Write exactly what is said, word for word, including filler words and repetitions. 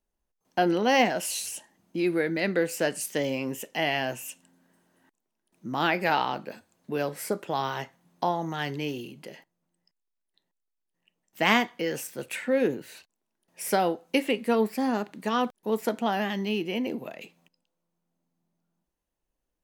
unless you remember such things as, my God will supply all my need. That is the truth. So if it goes up, God will supply my need anyway.